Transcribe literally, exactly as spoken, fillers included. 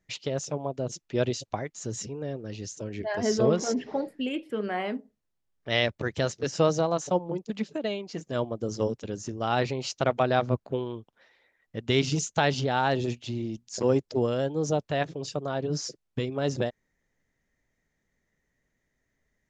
Acho que essa é uma das piores partes, assim, né, na gestão de É a resolução pessoas. de conflito, né? É, porque as pessoas, elas são muito diferentes, né, uma das outras. E lá a gente trabalhava com, é, desde estagiários de dezoito anos até funcionários bem mais velhos.